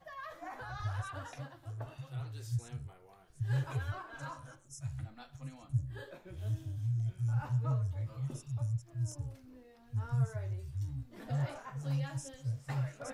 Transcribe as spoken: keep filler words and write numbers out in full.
John just slammed my wine. And I'm not twenty-one. Oh, man. Alrighty. Okay, so you got the story.